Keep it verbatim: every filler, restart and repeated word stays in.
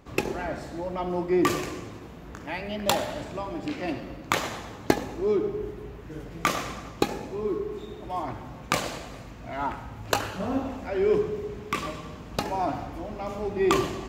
Press, no num, no gain. Hang in there as long as you can. Good. Good. Come on. Yeah. Are you? Come on. No num, no gain.